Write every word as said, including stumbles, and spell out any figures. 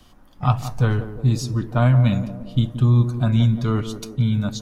After his retirement he took an interest in astronomy.